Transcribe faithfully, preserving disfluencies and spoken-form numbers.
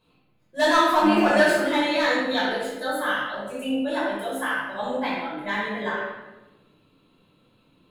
แล้วน้องเขามีคนเลือกชุดให้หรือยังอยากเลือกชุดเจ้าสาวจริงๆก็อยากเป็นเจ้าสาวแต่ว่ามึงแต่งก่อนก็ได้ไม่เป็นไร